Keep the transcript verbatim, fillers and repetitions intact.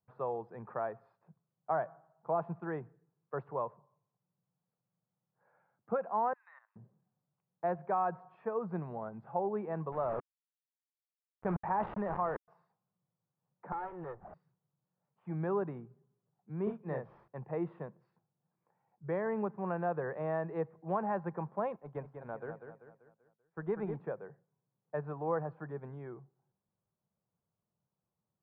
souls in Christ. All right, Colossians three, verse twelve. Put on then, as God's chosen ones, holy and beloved, compassionate hearts, kindness, humility, meekness, and patience, bearing with one another, and if one has a complaint against another, forgiving each other, as the Lord has forgiven you.